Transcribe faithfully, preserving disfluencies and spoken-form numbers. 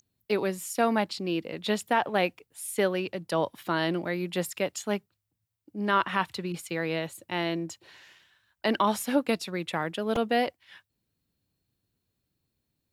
it was so much needed. Just that like silly adult fun where you just get to like not have to be serious and and also get to recharge a little bit.